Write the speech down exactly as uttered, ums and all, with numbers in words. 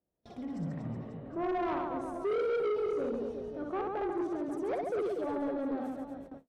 Boah, ist die riesig. Da kommt man sich ganz witzig vor, wenn man das